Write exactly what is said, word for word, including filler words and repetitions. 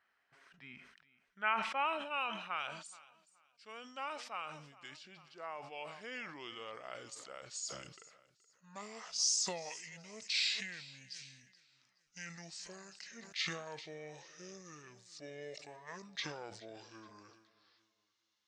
نفهم هم هست، چون نفهمیده چه جواهری رو داره از دست میده. مهسا اینا چی میگی؟ نیلوفر که جواهره، واقعا جواهره.